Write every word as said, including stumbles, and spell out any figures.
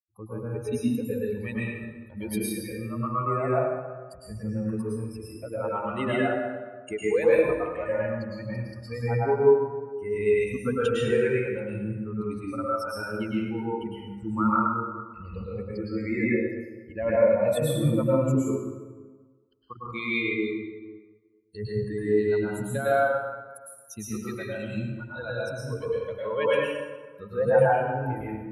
cosas específicas de tu mente. También se siente en una manualidad, se siente en cosas específicas de la manualidad que puede aplicar en ese momento. Entonces, algo que es súper chévere, que también lo utilizo para pasar el tiempo que me estoy sumando en otros aspectos de mi vida. Y la verdad, eso me gusta mucho, porque este, la música siento que también, una de las cosas que acabo de ver, entonces era algo que